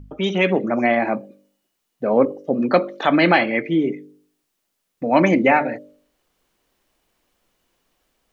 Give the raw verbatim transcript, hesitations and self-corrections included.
พี่จะให้ผมทำไงอะครับเดี๋ยวผมก็ทำให้ใหม่ไงพี่ผมว่าไม่เห็นยากเลย